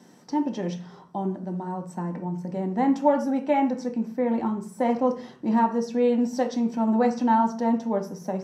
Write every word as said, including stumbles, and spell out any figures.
Temperatures on the mild side once again. Then towards the weekend, it's looking fairly unsettled. We have this rain stretching from the Western Isles down towards the south